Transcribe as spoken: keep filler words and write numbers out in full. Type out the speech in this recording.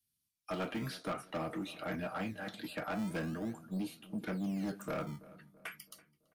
Allerdings darf dadurch eine einheitliche Anwendung nicht unterminiert werden.